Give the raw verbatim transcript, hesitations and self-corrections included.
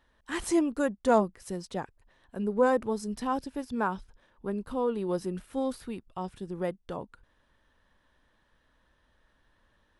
"At him, good dog," says Jack, and the word wasn't out of his mouth when Coley was in full sweep after the red dog.